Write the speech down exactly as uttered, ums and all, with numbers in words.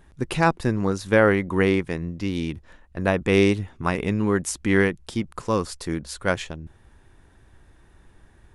The captain was very grave indeed, and I bade my inward spirit keep close to discretion.